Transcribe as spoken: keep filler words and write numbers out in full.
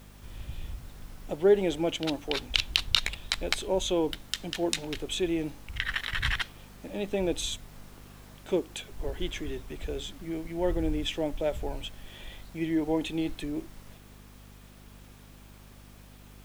Abrading is much more important. It's also important with obsidian and anything that's cooked or heat treated, because you, you are going to need strong platforms. Either you're going to need to